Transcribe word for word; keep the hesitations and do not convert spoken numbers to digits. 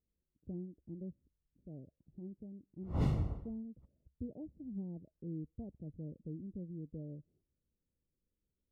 Frank Anders, sorry, Hansen and Frank. They also have a podcast where they interview their